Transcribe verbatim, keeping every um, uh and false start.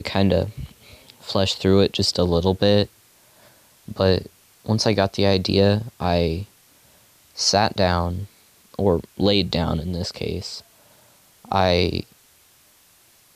kind of flesh through it just a little bit. But once I got the idea, I sat down, or laid down in this case. I